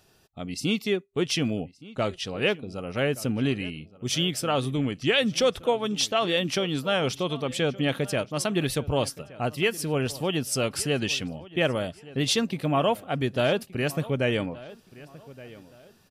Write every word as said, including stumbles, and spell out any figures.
Объясните, почему, как человек заражается малярией. Ученик сразу думает: я ничего такого не читал, я ничего не знаю, что тут вообще от меня хотят. На самом деле все просто. Ответ всего лишь сводится к следующему. Первое. Личинки комаров обитают в пресных водоемах.